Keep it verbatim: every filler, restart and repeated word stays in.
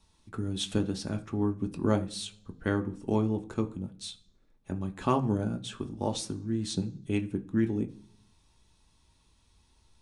The crows fed us afterward with rice prepared with oil of coconuts, and my comrades who had lost their reason ate of it greedily.